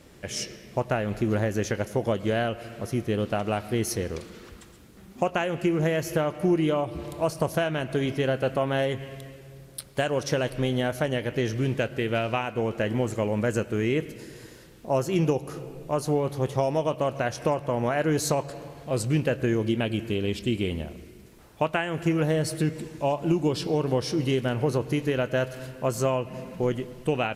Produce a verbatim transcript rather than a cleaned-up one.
hatályon kívül helyezéseket fogadja el az ítélőtáblák részéről. Hatályon kívül helyezte a kúria azt a felmentő ítéletet, amely terrorcselekménnyel, fenyegetés büntettével vádolt egy mozgalom vezetőjét. Az indok az volt, hogy ha a magatartás tartalma erőszak, az büntetőjogi megítélést igényel. Hatályon kívül helyeztük a Lugos orvos ügyében hozott ítéletet azzal, hogy tovább